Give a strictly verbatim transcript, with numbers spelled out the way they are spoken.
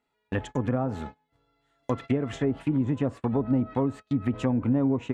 Lecz od razu, od pierwszej chwili życia swobodnej Polski wyciągnęło się